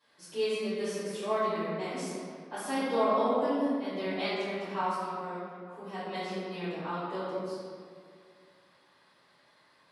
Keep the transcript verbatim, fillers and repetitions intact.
Skazed at this extraordinary mess, a side door opened and there entered the housekeeper who had met him near the outbuildings.